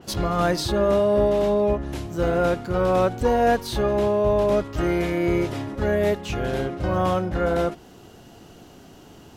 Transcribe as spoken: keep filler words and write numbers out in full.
My soul, the God that sought thee, wretched wanderer.